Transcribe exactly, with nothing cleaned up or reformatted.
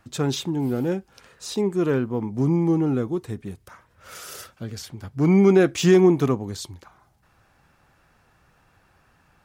이천십육 년에 싱글 앨범 문문을 내고 데뷔했다. 알겠습니다. 문문의 비행운 들어보겠습니다.